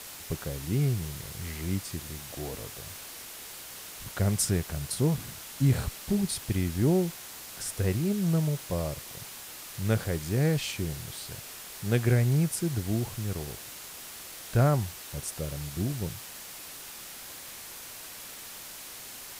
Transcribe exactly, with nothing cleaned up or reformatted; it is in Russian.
поколениями жителей города. В конце концов, их путь привел к старинному парку, находящемуся на границе двух миров. Там, под старым дубом,